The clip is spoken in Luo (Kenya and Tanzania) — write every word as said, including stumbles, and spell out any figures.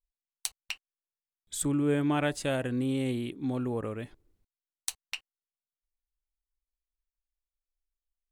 Sulwe marachar nie moluorore